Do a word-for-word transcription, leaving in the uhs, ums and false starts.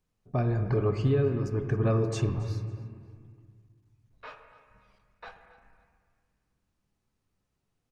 Paleontología de los vertebrados chinos.